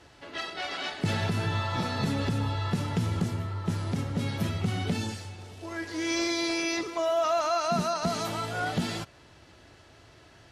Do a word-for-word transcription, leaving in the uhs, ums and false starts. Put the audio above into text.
울지 마.